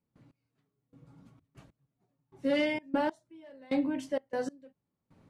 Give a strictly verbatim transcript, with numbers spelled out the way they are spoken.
They must be a language that doesn't depend